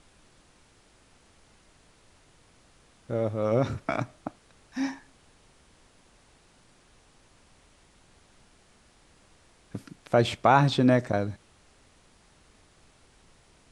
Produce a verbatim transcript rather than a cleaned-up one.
Aham. Faz parte, né, cara?